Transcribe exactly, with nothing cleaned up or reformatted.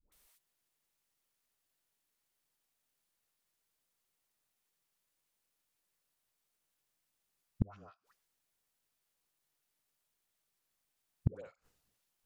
Ajá. Pero